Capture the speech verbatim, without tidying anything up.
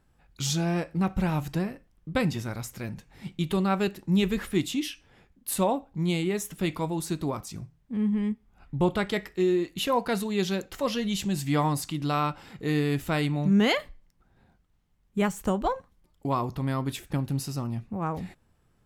że naprawdę będzie zaraz trend. I to nawet nie wychwycisz, co nie jest fejkową sytuacją. Mhm. Bo tak jak y, się okazuje, że tworzyliśmy związki dla y, fejmu. My? Ja z tobą? Wow, to miało być w piątym sezonie. Wow.